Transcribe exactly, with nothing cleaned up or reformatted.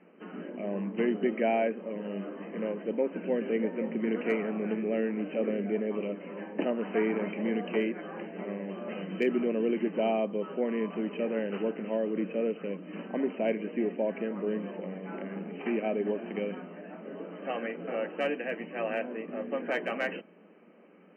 Um, very big guys. Um, you know, the most important thing is them communicating and them learning each other and being able to conversate and communicate. Um, they've been doing a really good job of pouring into each other and working hard with each other. So I'm excited to see what fall camp brings um, and see how they work together. Tommy, uh, excited to have you in Tallahassee. Uh, fun fact, I'm actually